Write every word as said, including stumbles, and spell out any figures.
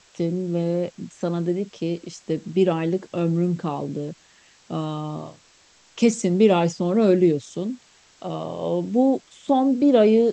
gittin ve sana dedi ki işte bir aylık ömrün kaldı. Aa, kesin bir ay sonra ölüyorsun. Aa, bu son bir ayı